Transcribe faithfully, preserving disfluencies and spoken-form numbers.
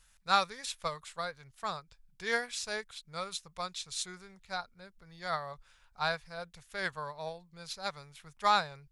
Now these folks right in front, dear sakes knows the bunch of soothing catnip and yarrow I've had to favor old Miss Evans with dryin'.